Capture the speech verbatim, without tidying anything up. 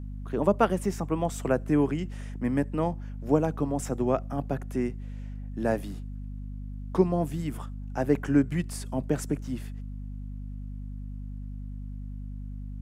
Okay, on ne va pas rester simplement sur la théorie, mais maintenant, voilà comment ça doit impacter la vie. Comment vivre avec le but en perspective.